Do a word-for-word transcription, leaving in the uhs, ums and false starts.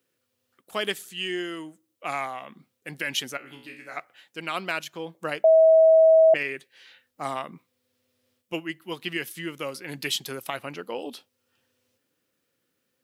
quite a few um, inventions that we can give you that they're non-magical, right? Made, um, but we will give you a few of those in addition to the five hundred gold.